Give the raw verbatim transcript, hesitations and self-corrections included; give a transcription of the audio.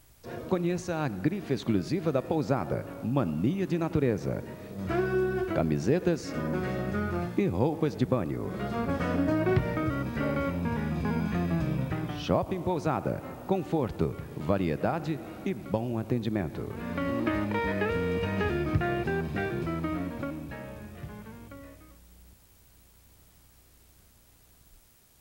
Conheça a grife exclusiva da pousada, Mania de Natureza. Camisetas e roupas de banho. Shopping Pousada, conforto, variedade e bom atendimento.